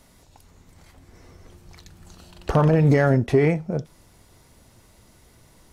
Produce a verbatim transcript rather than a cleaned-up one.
Permanent guarantee.